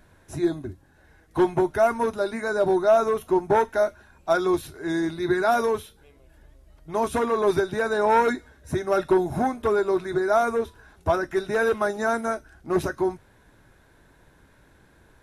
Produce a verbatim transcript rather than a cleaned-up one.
Diciembre. Convocamos, la Liga de Abogados convoca a los eh, liberados, no solo los del día de hoy, sino al conjunto de los liberados, para que el día de mañana nos acompañen.